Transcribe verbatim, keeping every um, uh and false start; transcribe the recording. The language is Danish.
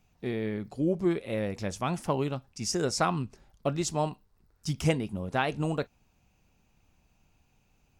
øh, gruppe af klassementsfavoritter, de sidder sammen, og det er ligesom om, de kan ikke noget. Der er ikke nogen, der